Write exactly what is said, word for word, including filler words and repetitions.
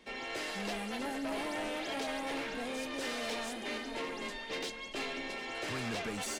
Bring the bass.